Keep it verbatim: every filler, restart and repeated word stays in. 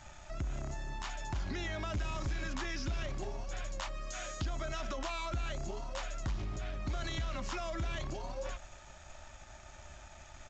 Me and my dogs in this bitch like jumping off the wall like money on the floor like